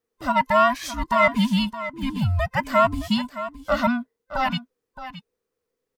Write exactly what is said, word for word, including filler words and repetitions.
भवता श्रुताभिः विभिन्नकथाभिः अहं परि